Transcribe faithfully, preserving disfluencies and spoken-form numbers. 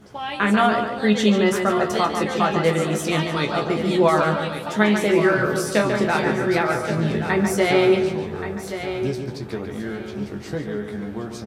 I'm not preaching this from a toxic positivity standpoint of that you are trying to say that you're stoked about your three-hour commute. I'm saying, I'm saying this particular irritant or trigger can worsen.